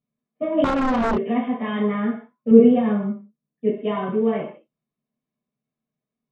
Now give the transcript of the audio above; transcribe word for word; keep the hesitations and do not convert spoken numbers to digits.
ช่วงนี้เราหยุดราชการนะรู้หรือยังหยุดยาวด้วย